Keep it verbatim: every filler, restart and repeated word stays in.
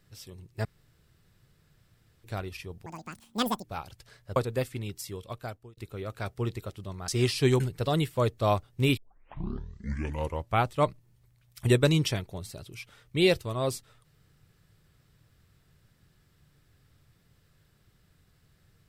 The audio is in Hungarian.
nem radikális jobb nemzeti párt. Tehát fajta definíciót, akár politikai, akár politikatudomány, szélső jobb, tehát annyi fajta négy ugyanarra a pártra, hogy ebben nincsen konszenzus. Miért van az,